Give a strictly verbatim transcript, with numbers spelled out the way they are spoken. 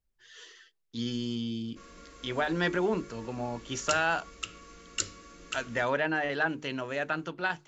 Y igual me pregunto, como quizá de ahora en adelante no vea tanto plástico,